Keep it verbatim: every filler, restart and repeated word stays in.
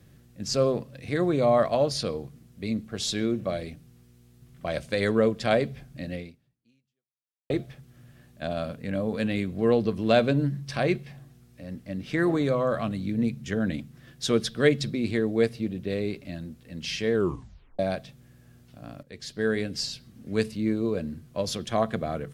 And so here we are also being pursued by by a Pharaoh type and a type, uh, you know, in a world of leaven type. And, and here we are on a unique journey. So it's great to be here with you today and, and share that uh, experience with you and also talk about it.